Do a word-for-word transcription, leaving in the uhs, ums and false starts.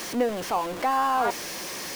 หนึ่งสองเก้า